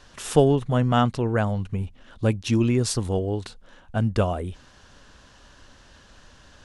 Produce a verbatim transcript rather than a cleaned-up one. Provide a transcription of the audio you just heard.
fold my mantle round me like Julius of old, and die.